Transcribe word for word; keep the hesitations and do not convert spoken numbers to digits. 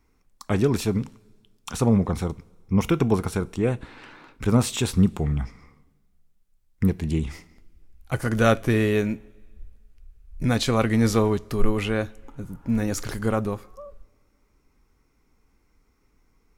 а делать самому концерт. Но что это был за концерт, я, признаться честно, не помню. Нет идей. А когда ты начал организовывать туры уже на несколько городов?